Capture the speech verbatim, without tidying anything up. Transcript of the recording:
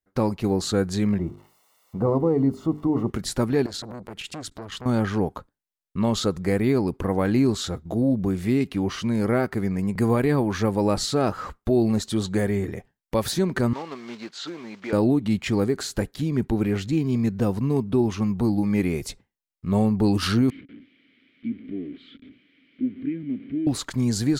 отталкивался от земли. Голова и лицо тоже представляли собой почти сплошной ожог. Нос отгорел и провалился, губы, веки, ушные раковины, не говоря уже о волосах, полностью сгорели. По всем канонам медицины и биологии человек с такими повреждениями давно должен был умереть. Но он был жив и полз. Упрямо полз к неизвестному